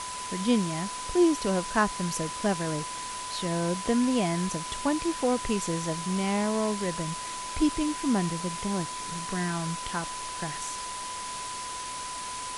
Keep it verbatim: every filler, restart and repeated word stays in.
Virginia, pleased to have caught them so cleverly, showed them the ends of twenty-four pieces of narrow ribbon peeping from under the delicately brown top crust.